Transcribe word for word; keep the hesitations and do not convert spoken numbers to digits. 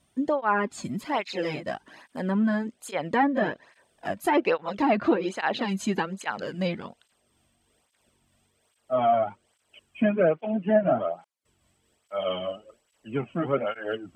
豌豆啊、芹菜之类的。那能不能简单的呃再给我们概括一下上一期咱们讲的内容？呃，现在冬天呢，呃，比较适合的这个